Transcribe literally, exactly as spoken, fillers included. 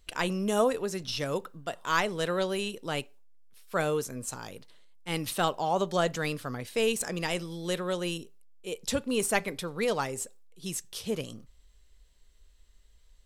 I know it was a joke, but I literally like froze inside and felt all the blood drain from my face. I mean, I literally, it took me a second to realize he's kidding.